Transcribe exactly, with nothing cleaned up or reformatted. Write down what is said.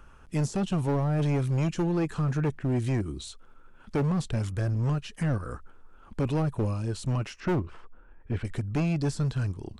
In such a variety of mutually contradictory views, there must have been much error, but likewise much truth, if it could be disentangled.